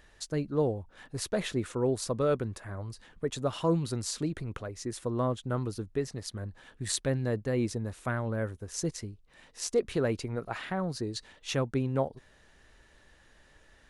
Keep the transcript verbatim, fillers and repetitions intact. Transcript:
state law, especially for all suburban towns, which are the homes and sleeping places for large numbers of businessmen who spend their days in the foul air of the city, stipulating that the houses shall be not